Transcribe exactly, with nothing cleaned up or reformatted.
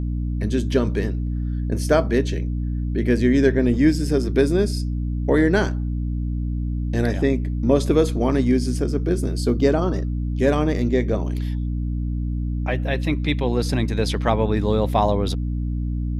and just jump in and stop bitching, because you're either going to use this as a business or you're not. And I yeah. think most of us want to use this as a business. So get on it, get on it and get going. I, I think people listening to this are probably loyal followers